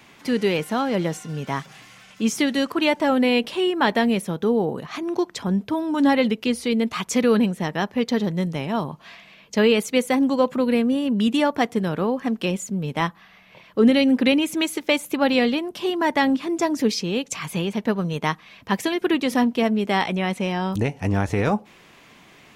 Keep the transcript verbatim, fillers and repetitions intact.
투두에서 열렸습니다. 이스트우드 코리아타운의 K마당에서도 한국 전통 문화를 느낄 수 있는 다채로운 행사가 펼쳐졌는데요. 저희 에스비에스 한국어 프로그램이 미디어 파트너로 함께했습니다. 오늘은 그래니 스미스 페스티벌이 열린 K마당 현장 소식 자세히 살펴봅니다. 박성일 프로듀서 함께합니다. 안녕하세요. 네, 안녕하세요.